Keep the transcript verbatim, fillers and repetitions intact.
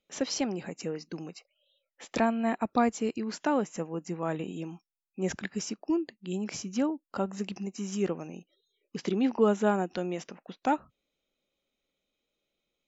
Совсем не хотелось думать. Странная апатия и усталость овладевали им. Несколько секунд Геник сидел, как загипнотизированный, устремив глаза на то место в кустах,